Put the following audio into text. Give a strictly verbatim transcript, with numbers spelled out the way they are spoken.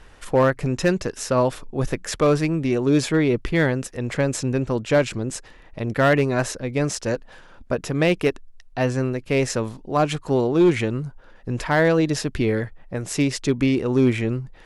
For content itself with exposing the illusory appearance in transcendental judgments and guarding us against it, but to make it, as in the case of logical illusion, entirely disappear and cease to be illusion,